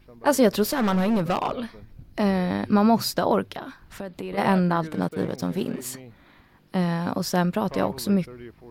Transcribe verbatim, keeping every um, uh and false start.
Alltså jag tror så här, man har ingen val. Uh, man måste orka. För att det är det enda alternativet som finns. Uh, och sen pratar jag också mycket